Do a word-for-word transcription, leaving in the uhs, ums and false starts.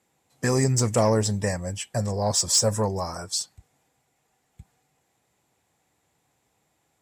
Billions of dollars in damage and the loss of several lives.